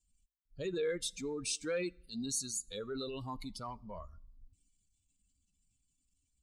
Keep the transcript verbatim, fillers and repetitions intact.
Hey there, it's George Strait, and this is Every Little Honky Tonk Bar.